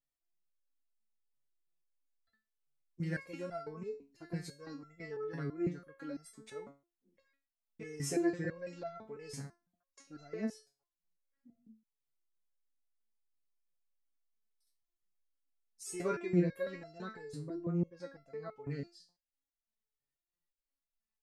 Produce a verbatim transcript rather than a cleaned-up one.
Mira que Yonaguni, esa canción de Yonaguni que se llama Yonaguni, yo creo que la has escuchado, eh, se refiere a una isla japonesa. ¿Lo sabías? Sí, porque mira que al final de la canción Bad Bunny empieza a cantar en japonés.